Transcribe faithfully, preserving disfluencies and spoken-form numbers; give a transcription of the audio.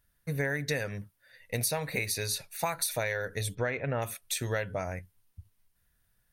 very dim. In some cases, foxfire is bright enough to read by.